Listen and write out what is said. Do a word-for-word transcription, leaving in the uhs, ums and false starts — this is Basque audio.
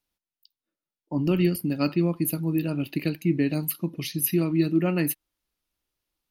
Ondorioz, negatiboak izango dira bertikalki beheranzko posizio-abiadura nahiz eta.